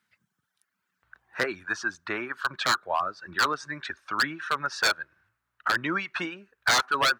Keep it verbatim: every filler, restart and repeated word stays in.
Hey, this is Dave from Turquoise, and you're listening to Three from the Seven. Our new E P, Afterlife